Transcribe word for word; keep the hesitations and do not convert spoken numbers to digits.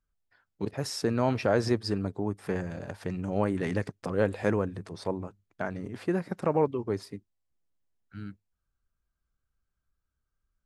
وتحس ان هو مش عايز يبذل مجهود في في ان هو يلاقي لك الطريقة الحلوة اللي توصل لك. يعني في دكاترة برضه كويسين. مم.